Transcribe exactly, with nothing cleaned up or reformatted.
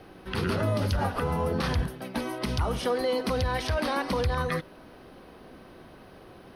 Rosa Cola,